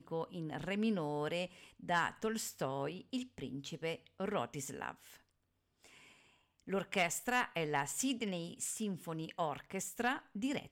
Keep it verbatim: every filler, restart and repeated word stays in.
in re minore da Tolstoi, Il principe Rostislav. L'orchestra è la Sydney Symphony Orchestra, diretta